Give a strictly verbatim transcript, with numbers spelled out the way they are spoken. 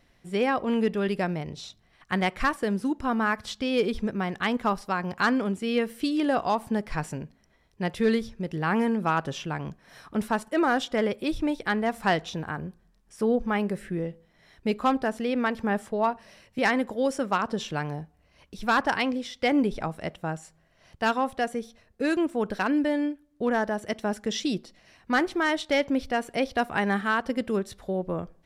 Sehr ungeduldiger Mensch. An der Kasse im Supermarkt stehe ich mit meinem Einkaufswagen an und sehe viele offene Kassen. Natürlich mit langen Warteschlangen. Und fast immer stelle ich mich an der falschen an. So mein Gefühl. Mir kommt das Leben manchmal vor wie eine große Warteschlange. Ich warte eigentlich ständig auf etwas. Darauf, dass ich irgendwo dran bin oder dass etwas geschieht. Manchmal stellt mich das echt auf eine harte Geduldsprobe.